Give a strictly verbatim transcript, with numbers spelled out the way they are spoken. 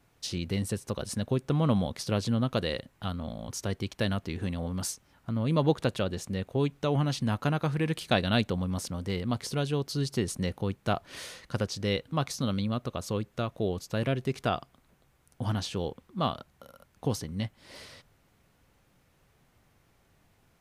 伝説とかですね、こういったものも基礎ラジの中であの伝えていきたいなというふうに思います。あの今僕たちはですね、こういったお話なかなか触れる機会がないと思いますので、まあ、基礎ラジオを通じてですね、こういった形で、まあ、基礎の民話とかそういったこう伝えられてきたお話を、まあ、後世にね